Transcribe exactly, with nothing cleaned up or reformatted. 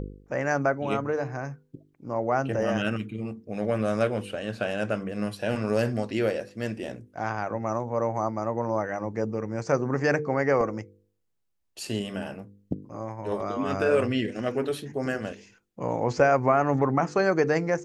Vaina anda con hambre, ajá. No aguanta que, ya. Mano, que uno, uno cuando anda con sueño, esa vaina también, no sé, uno lo desmotiva y así me entiendes. Ajá, hermano, pero Juan, mano, con lo bacano que es dormir. O sea, tú prefieres comer que dormir. Sí, mano. No, yo, yo antes de dormir, yo no me acuerdo sin comer, man. O, o sea, mano, por más sueño que tengas,